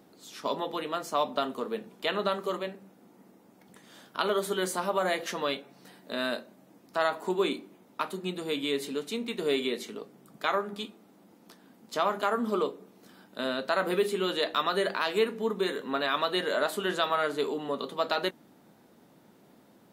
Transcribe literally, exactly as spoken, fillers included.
সমপরিমাণ সওয়াব দান করবেন। কেন দান করবেন? আল্লাহ রাসূলের সাহাবারা এক সময় তারা খুবই আতঙ্কিত হয়ে গিয়েছিল, চিন্তিত হয়ে গিয়েছিল। কারণ কি? যাওয়ার কারণ হলো তারা ভেবেছিল যে আমাদের আগের পূর্বের মানে আমাদের রাসূলের জামানার যে উম্মত অথবা তাদের